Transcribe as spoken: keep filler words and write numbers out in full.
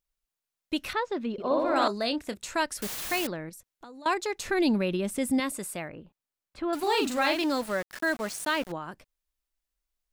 Because of the overall length of trucks with trailers, a larger turning radius is necessary. To avoid driving over a curb or sidewalk,